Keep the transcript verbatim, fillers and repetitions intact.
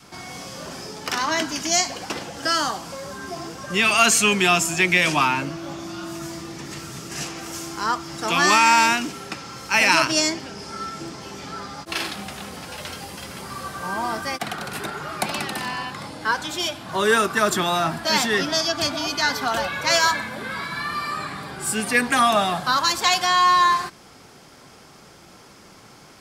好，换姐姐 ，Go。你有二十五秒的时间可以玩。好，转弯。哎呀。这边。哦，在。没有了。好，继续。哦，又有掉球了。对，赢了就可以继续掉球了，加油。时间到了。好，换下一个。